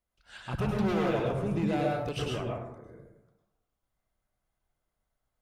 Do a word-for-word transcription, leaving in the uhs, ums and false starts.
Atento a la profundidad del suelo.